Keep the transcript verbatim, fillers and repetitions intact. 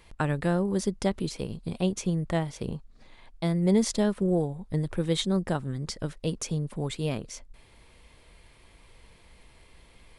Arago was a deputy in eighteen thirty and Minister of War in the Provisional Government of eighteen forty-eight.